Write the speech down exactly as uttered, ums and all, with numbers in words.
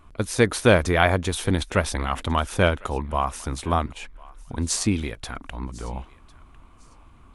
At six thirty, I had just finished dressing after my third cold bath since lunch, when Celia tapped on the door.